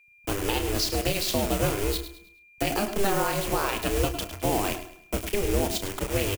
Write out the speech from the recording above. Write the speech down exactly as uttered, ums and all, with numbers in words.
When men Smithy saw the ruse, they opened their eyes wide and looked at the boy, but few Norsemen could read.